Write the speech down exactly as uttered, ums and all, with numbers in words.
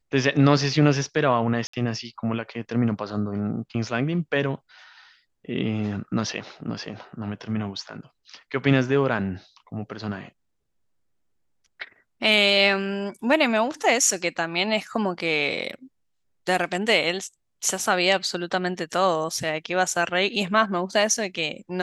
Entonces, no sé si uno se esperaba una escena así como la que terminó pasando en King's Landing, pero eh, no sé, no sé, no me terminó gustando. ¿Qué opinas de Oran como personaje? Em, bueno, y me gusta eso, que también es como que de repente él ya sabía absolutamente todo, o sea, que iba a ser rey. Y es más, me gusta eso de que no